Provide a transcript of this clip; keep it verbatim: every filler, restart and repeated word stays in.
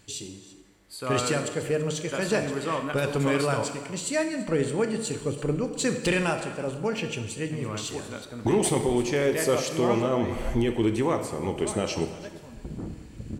христианско-фермерских хозяйств. Поэтому ирландский крестьянин производит сельхозпродукции в тринадцать раз больше, чем средний россиян. Грустно получается, что нам некуда деваться, ну то есть нашему